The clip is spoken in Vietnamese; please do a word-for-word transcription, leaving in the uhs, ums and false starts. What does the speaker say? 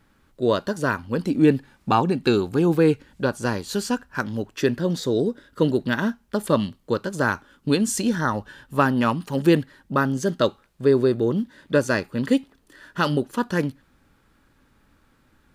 của tác giả Nguyễn Thị Uyên, báo điện tử vê o vê đoạt giải xuất sắc hạng mục truyền thông số Không gục ngã, tác phẩm của tác giả Nguyễn Sĩ Hào và nhóm phóng viên Ban Dân tộc vê o vê bốn đoạt giải khuyến khích. Hạng mục phát thanh